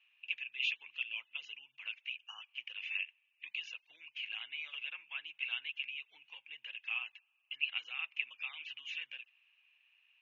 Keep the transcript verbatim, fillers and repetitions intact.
कि फिर बेशक उनका लौटना जरूर भड़कती आग की तरफ है, क्योंकि ज़क़ूम खिलाने और गर्म पानी पिलाने के लिए उनको अपने दरकात यानी अजाब के मकाम से दूसरे दर